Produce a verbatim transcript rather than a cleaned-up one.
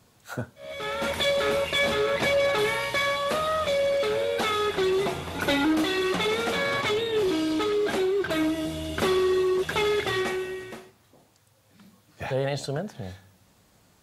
Ja. Wil je een instrument? Nee.